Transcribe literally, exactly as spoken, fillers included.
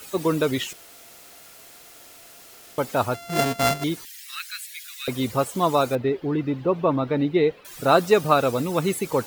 ಗೊಂಡ ವಿಶ್ವ ಪಟ್ಟ ಹತ್ಯೆಯಾಗಿ ಆಕಸ್ಮಿಕವಾಗಿ ಭಸ್ಮವಾಗದೆ ಉಳಿದಿದ್ದೊಬ್ಬ ಮಗನಿಗೆ ರಾಜ್ಯಭಾರವನ್ನು ವಹಿಸಿಕೊಟ್ಟ.